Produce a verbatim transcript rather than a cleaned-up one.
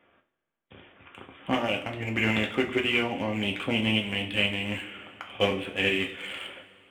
Alright, I'm going to be doing a quick video on the cleaning and maintaining of a